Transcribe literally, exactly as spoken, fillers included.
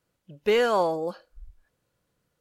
Bill.